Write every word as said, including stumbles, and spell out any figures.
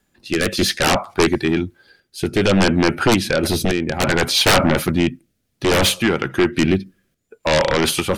de er rigtig skarpe begge dele. Så det der med, med pris er altså sådan en, jeg har det rigtig svært med, fordi det er også dyrt at købe billigt. Og, og hvis du så